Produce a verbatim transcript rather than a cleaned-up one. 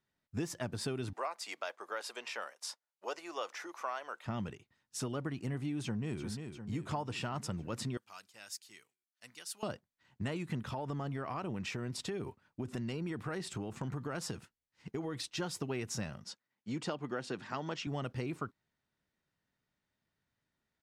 This episode is brought to you by Progressive Insurance. Whether you love true crime or comedy, celebrity interviews or news, news or you news. call the shots on what's in your podcast queue. And guess what? Now you can call them on your auto insurance too with the Name Your Price tool from Progressive. It works just the way it sounds. You tell Progressive how much you want to pay for.